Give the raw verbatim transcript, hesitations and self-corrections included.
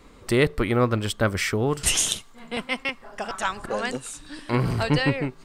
date, but you know, they just never showed. Goddamn comments. How dare you?